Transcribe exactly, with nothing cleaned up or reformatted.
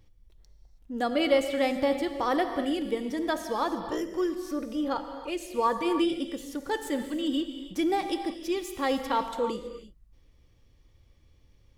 नमें रैस्टोरैंटै च पालक पनीर व्यंजन दा सोआद बिलकुल सुर्गी हा। एह् सोआदें दी इक सुखद सिम्फनी ही जि'न्नै इक चिर स्थाई छाप छोड़ी।